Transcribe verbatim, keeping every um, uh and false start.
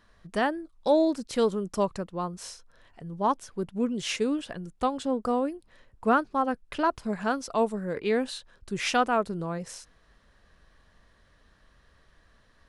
Then all the children talked at once, and what with wooden shoes and the tongues all going, Grandmother clapped her hands over her ears to shut out the noise.